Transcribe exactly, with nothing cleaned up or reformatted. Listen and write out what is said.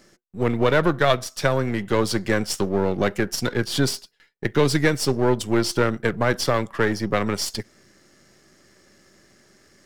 when whatever God's telling me goes against the world, like it's it's just, it goes against the world's wisdom. It might sound crazy, but I'm going to stick